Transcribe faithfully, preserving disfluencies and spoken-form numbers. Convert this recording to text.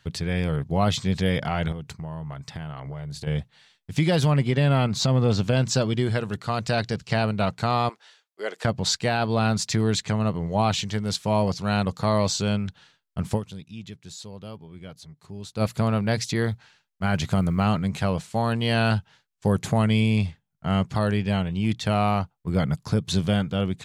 but today, or Washington today, Idaho tomorrow, Montana on Wednesday. If you guys want to get in on some of those events that we do, head over to contact at the cabin dot com. We got a couple Scablands tours coming up in Washington this fall with Randall Carlson. Unfortunately, Egypt is sold out, but we got some cool stuff coming up next year. Magic on the Mountain in California, four twenty uh, party down in Utah. We got an Eclipse event that'll be